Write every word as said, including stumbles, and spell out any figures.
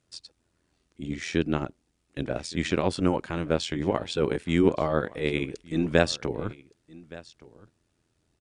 you should not invest. You should also know what kind of investor you are. So if you are a investor, investor